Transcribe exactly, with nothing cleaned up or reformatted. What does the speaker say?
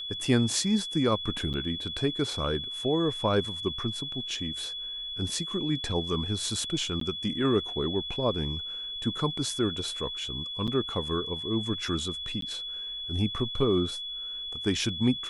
Etienne seized the opportunity to take aside four or five of the principal chiefs and secretly tell them his suspicion that the Iroquois were plotting to compass their destruction under cover of overtures of peace, and he proposed that they should meet